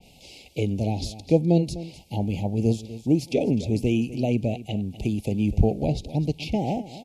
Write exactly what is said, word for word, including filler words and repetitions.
in the last government. And we have with us Ruth Jones, who is the Labour M P for Newport West and the chair